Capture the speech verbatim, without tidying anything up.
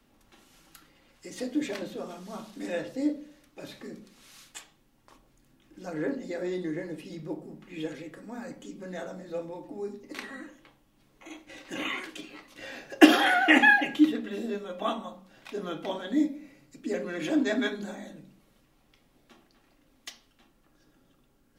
Et cette chanson à moi m'est restée parce que la jeune, il y avait une jeune fille beaucoup plus âgée que moi qui venait à la maison beaucoup qui, qui se plaisait de me prendre, de me promener, et puis elle me chantait même dans elle.